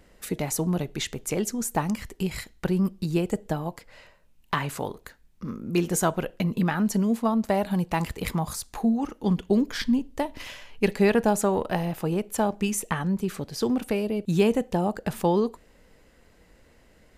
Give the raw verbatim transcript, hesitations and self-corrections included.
für diesen Sommer etwas Spezielles ausgedacht. Ich bringe jeden Tag eine Folge. Weil das aber ein immenser Aufwand wäre, habe ich gedacht, ich mache es pur und ungeschnitten. Ihr hört also äh, von jetzt an bis Ende der Sommerferien jeden Tag eine Folge.